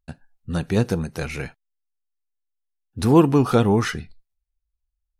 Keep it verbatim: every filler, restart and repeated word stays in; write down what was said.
на пятом этаже. Двор был хороший.